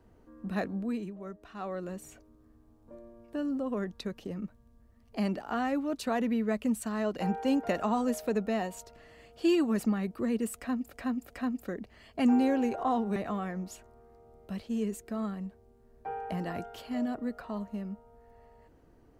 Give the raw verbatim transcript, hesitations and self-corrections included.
But we were powerless. The Lord took him. And I will try to be reconciled and think that all is for the best. He was my greatest comf comf comfort, and nearly all my arms. But he is gone, and I cannot recall him.